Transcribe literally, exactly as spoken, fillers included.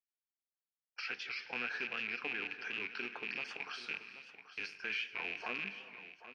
Przecież one chyba nie robią tego tylko dla forsy. Jesteś bałwan?